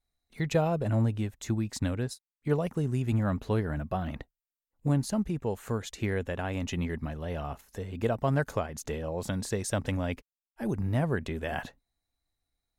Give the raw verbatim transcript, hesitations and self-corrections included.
your job and only give two weeks' notice, you're likely leaving your employer in a bind. When some people first hear that I engineered my layoff, they get up on their Clydesdales and say something like, "I would never do that."